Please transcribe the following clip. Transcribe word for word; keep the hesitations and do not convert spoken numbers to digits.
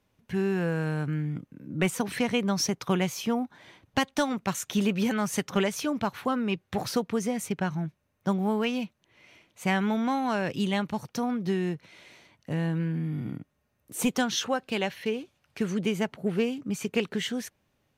peut euh, ben, s'enferrer dans cette relation, pas tant parce qu'il est bien dans cette relation parfois, mais pour s'opposer à ses parents. Donc vous voyez, c'est un moment, euh, il est important de... Euh, c'est un choix qu'elle a fait, que vous désapprouvez, mais c'est quelque chose